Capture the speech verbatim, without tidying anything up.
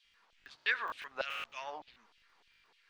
It's different from that of dogs and